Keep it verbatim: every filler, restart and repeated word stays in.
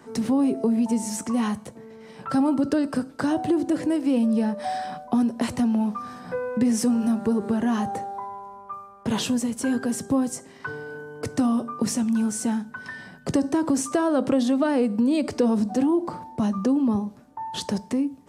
Твой увидеть взгляд. Кому бы только каплю вдохновения, он этому безумно был бы рад. Прошу за тех, Господь, кто усомнился, кто так устало проживает дни, кто вдруг подумал, что Ты